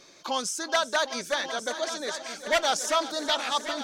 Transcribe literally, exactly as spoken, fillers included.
Consider that event. And the question is, what are something that happened